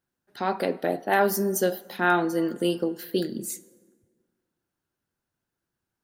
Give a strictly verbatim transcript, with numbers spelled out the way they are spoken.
Paco pay thousands of pounds in legal fees.